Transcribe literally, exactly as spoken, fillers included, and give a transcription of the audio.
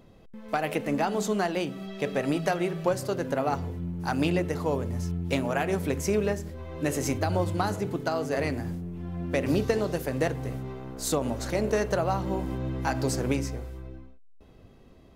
Para que tengamos una ley que permita abrir puestos de trabajo a miles de jóvenes en horarios flexibles, necesitamos más diputados de Arena. Permítenos defenderte. Somos gente de trabajo a tu servicio.